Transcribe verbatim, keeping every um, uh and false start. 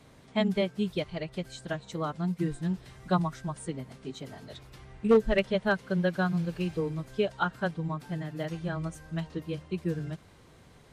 həm də digər hərəkət iştirakçılarının gözünün qamaşması ilə nəticələnir. Yol hərəkəti haqqında qanunda qeyd olunub ki, arxa duman fənərləri yalnız məhdudiyyətli görünmə